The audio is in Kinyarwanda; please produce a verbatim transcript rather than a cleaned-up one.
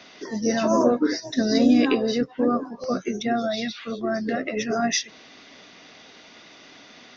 kugira ngo tumenye ibiri kuba kuko ibyabaye ku Rwanda ejo hashize